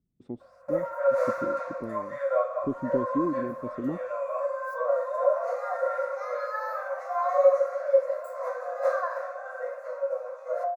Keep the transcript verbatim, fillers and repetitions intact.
Au sens large, puisque tu es tu es pas consultant S E O, ou du moins pas seulement.